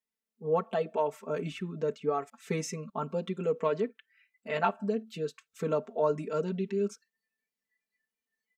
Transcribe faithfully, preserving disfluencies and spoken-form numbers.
what type of uh, issue that you are facing on particular project, and after that just fill up all the other details.